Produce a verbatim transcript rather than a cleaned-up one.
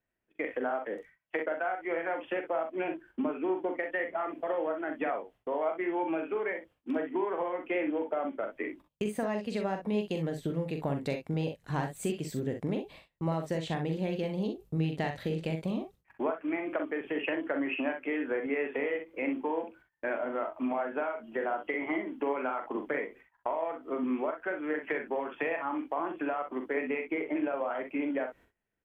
के खिलाफ है। ठेकेदार जो है ना सिर्फ अपने मजदूर को कहते हैं काम करो वरना जाओ, तो अभी वो मजदूर है, मजबूर हो के वो काम करते हैं। इस सवाल के जवाब में कि इन मजदूरों के कॉन्ट्रैक्ट में हादसे की सूरत में मुआवजा शामिल है या नहीं, मीर दादखेल कहते हैं वर्कमैन कंपनसेशन कमिश्नर के जरिए से इनको मुआवजा दिलाते हैं दो लाख रुपए और वर्कर्स वेलफेयर बोर्ड से हम पाँच लाख रुपए दे के इन लवाहिकीन